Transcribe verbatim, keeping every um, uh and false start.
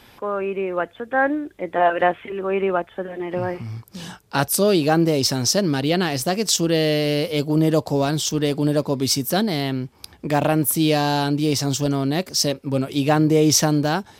hiri batzotan, eta Brasilgo hiri batzotan ere bai. Atzo igandea izan zen, Mariana, ez dakit zure egunerokoan, zure eguneroko bizitzan, eh, garrantzia handia izan zuen honek, ze, bueno, igandea izan da,